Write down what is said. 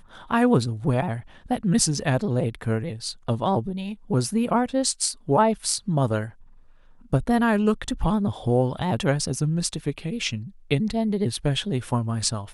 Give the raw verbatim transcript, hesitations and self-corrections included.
I was aware that Missus Adelaide Curtis of Albany was the artist's wife's mother, but then I looked upon the whole address as a mystification, intended especially for myself.